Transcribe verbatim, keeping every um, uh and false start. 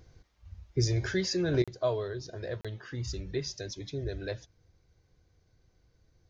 His increasingly late hours and the ever-increasing distance between them left